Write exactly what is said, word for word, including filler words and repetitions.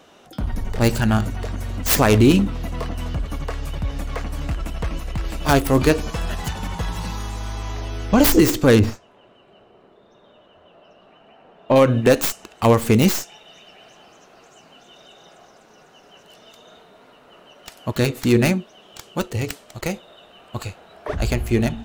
I cannot sliding. I forget. What is this place? Oh, that's our finish. Okay, view name. What the heck? Okay, okay. I can view name.